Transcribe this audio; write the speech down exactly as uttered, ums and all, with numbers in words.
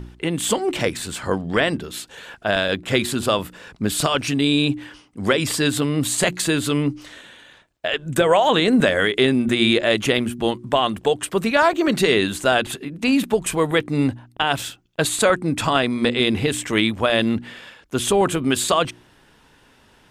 in some cases, horrendous uh, cases of misogyny, racism, sexism. Uh, they're all in there in the uh, James Bond books. But the argument is that these books were written at a certain time in history when the sort of misogyny